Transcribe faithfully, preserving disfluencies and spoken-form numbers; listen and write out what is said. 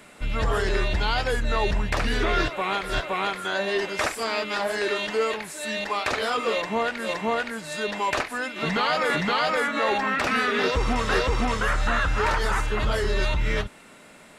Now they know we get it. Find that, find that hater sign. I hate a little, see my Ella. Hundreds, hundreds in my fridge. Now they, now they know we get it. Pull it, pull it, pull the escalator in.